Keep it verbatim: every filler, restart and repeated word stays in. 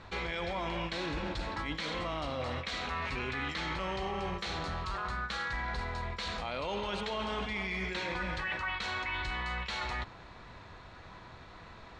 me wonder in your love, surely you know I always wanna be there.